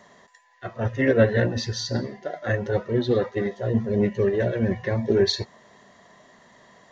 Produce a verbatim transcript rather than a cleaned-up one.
A partire dagli anni sessanta ha intrapreso l'attività imprenditoriale nel campo del settore.